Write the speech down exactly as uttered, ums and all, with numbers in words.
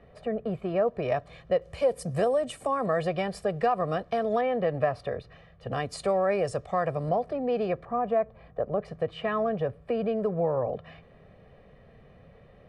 Eastern Ethiopia that pits village farmers against the government and land investors. Tonight's story is a part of a multimedia project that looks at the challenge of feeding the world.